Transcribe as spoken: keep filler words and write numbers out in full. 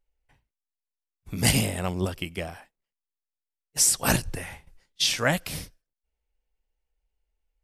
Man, I'm a lucky guy. Suerte. Shrek.